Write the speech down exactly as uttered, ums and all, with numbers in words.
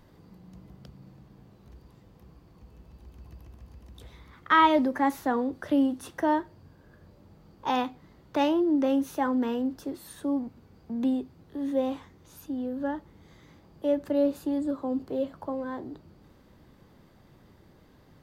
A educação crítica é tendencialmente subversiva e precisa romper com a